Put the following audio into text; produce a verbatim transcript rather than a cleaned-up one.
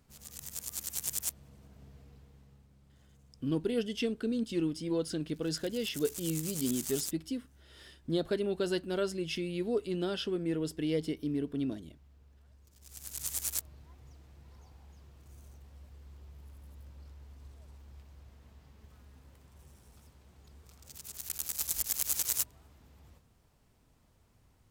Но прежде чем комментировать его оценки происходящего и видение перспектив, необходимо указать на различия его и нашего мировосприятия и миропонимания.